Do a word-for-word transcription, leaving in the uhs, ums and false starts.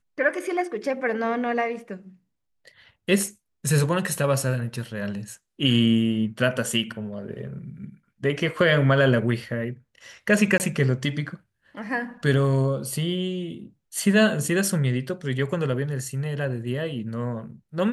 Creo que sí la escuché, pero no, no la he visto. Es, se supone que está basada en hechos reales y trata así como de, de que juegan mal a la Ouija y casi casi que lo típico. Ajá. Pero sí, sí da, sí da su miedito, pero yo cuando la vi en el cine era de día y no, no